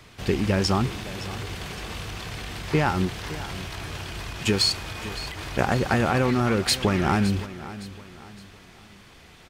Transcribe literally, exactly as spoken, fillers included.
update you guys on. But yeah, I'm just, I, I, I don't know how to explain it. I'm